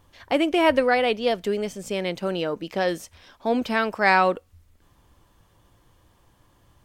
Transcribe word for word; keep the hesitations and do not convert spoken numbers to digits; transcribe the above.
I think they had the right idea of doing this in San Antonio because hometown crowd,